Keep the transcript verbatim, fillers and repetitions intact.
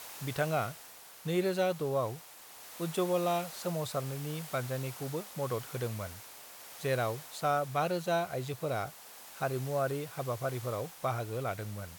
बिथाङा नैरोजा द' आव उज्जवला सोमावसारनायनि बानजायनायखौबो मदद होदोंमोन, जेराव सा बा रोजा आइजोफोरा हारिमुआरि हाबाफारिफोराव बाहागो लादोंमोन।